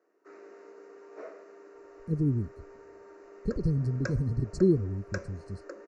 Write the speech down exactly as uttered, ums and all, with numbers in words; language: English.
every week. A couple times in the beginning I did two in a week, which was just